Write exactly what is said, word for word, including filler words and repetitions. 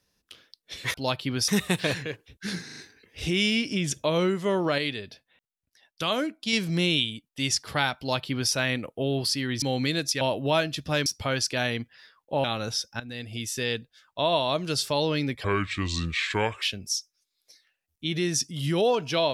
like he was. He is overrated. Don't give me this crap like he was saying all series more minutes. Oh, why don't you play post game? Oh, honest. And then he said, "Oh, I'm just following the coach's instructions." It is your job